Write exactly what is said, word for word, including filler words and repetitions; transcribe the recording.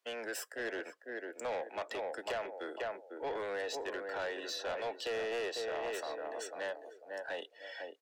ミングスクールの、まあ、テックキャンプを運営している会社の経営者さんですね。はい。